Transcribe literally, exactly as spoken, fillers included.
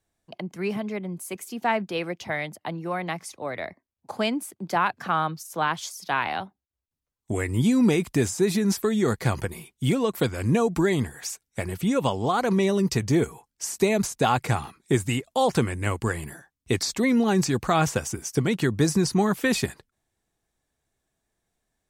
and three hundred sixty-five day returns on your next order. Quince.com slash style. When you make decisions for your company, you look for the no-brainers. And if you have a lot of mailing to do, Stamps dot com is the ultimate no-brainer. It streamlines your processes to make your business more efficient.